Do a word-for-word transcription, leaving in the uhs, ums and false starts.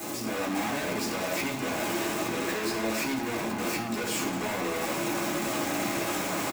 de la mare és de la filla, el que és de la filla, la filla s'ho vol.